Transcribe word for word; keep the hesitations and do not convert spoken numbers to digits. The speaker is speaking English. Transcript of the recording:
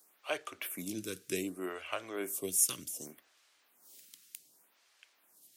I could feel that they were hungry for something.